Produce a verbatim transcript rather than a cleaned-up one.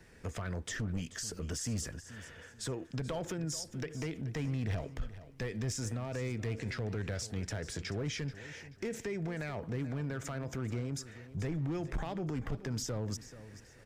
the final two weeks of the season. So the Dolphins, they they, they need help. They, this is not a they control their destiny type situation. If they win out, they win their final three games, they will probably put themselves